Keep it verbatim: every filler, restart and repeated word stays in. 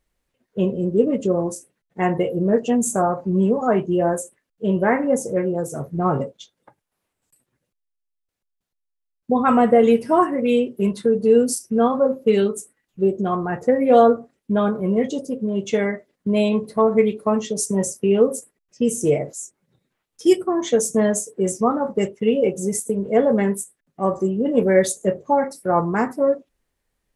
in individuals and the emergence of new ideas in various areas of knowledge. Muhammad Ali Tahiri introduced novel fields with non-material, non-energetic nature named Tahiri consciousness fields, T C Fs. T-consciousness is one of the three existing elements of the universe apart from matter,